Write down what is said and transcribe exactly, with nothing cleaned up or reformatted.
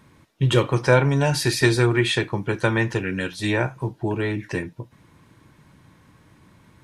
Il gioco termina se si esaurisce completamente l'energia oppure il tempo.